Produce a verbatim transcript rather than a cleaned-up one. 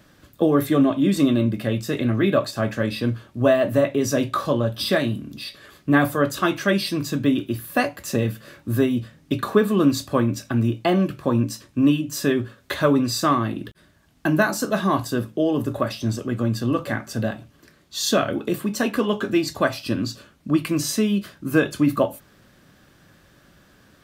Or if you're not using an indicator in a redox titration, where there is a colour change. Now, for a titration to be effective, the equivalence point and the end point need to coincide. And that's at the heart of all of the questions that we're going to look at today. So, if we take a look at these questions, we can see that we've got